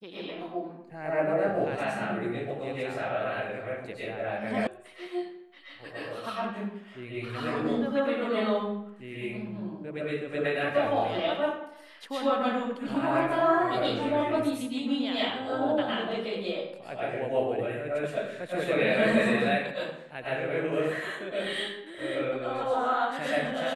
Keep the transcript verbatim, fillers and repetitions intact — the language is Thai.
เก็บอุณหภูมิใช่เพราะถ้าผมผ่านสนามบินนี่ผมต้องเรียกสายพานเลยไม่เจ็บได้ไม่งั้นพันหนึ่งจริงพันหนึ่งเพื่อไปดูในโรงจริงเพื่อไปเพื่อไปได้จะบอกแล้วว่าชวนมาดูที่บ้านจ้าอีกที่บ้านก็ดีซีดีวีเนี่ยเออหนังเลยเก๋ๆอาจจะกลัวผมเลยก็ช่วยเลยอาจจะไม่รู้เออใช่ใช่